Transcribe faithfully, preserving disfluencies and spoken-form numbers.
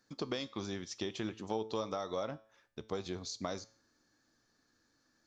muito bem, inclusive, de skate. Ele voltou a andar agora, depois de uns mais